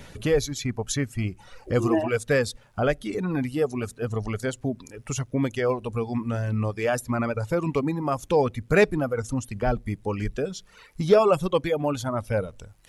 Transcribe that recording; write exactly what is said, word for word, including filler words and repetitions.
Και εσείς οι υποψήφοι ευρωβουλευτές, ναι. αλλά και οι ενεργοί ευρωβουλευτές που τους ακούμε και όλο το προηγούμενο διάστημα να μεταφέρουν το μήνυμα αυτό ότι πρέπει να βρεθούν στην κάλπη οι πολίτες για όλα αυτά τα οποία μόλις αναφέρατε.